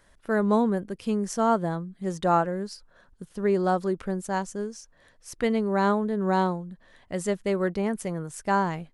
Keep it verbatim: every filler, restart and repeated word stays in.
For a moment the king saw them, his daughters, the three lovely princesses, spinning round and round, as if they were dancing in the sky.